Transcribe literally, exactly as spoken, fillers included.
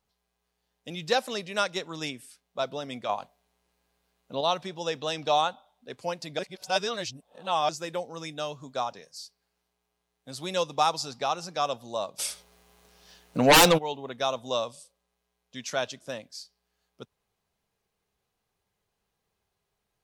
And you definitely do not get relief by blaming God. And a lot of people, they blame God. They point to God. No, because they don't really know who God is. As we know, the Bible says God is a God of love. And why in the world would a God of love do tragic things?